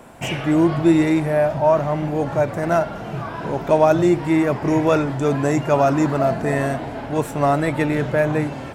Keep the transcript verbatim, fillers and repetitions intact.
institute भी यही है, और हम वो कहते हैं ना, वो कवाली की अप्रूवल जो नई कवाली बनाते हैं वो सुनाने के लिए पहले ही